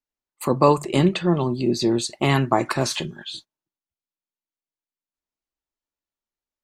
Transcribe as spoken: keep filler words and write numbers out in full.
for both internal users and by customers.